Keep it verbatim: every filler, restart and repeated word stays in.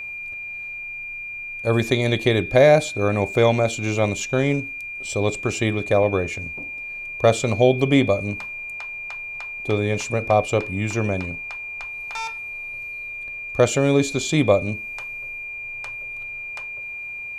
Everything indicated pass. There are no fail messages on the screen, so let's proceed with calibration. Press and hold the B button till the instrument pops up user menu. Press and release the C button